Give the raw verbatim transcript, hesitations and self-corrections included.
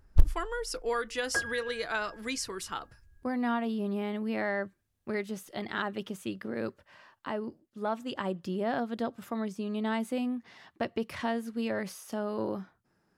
performers or just really a resource hub? We're not a union. We are we're just an advocacy group. I love the idea of adult performers unionizing, but because we are so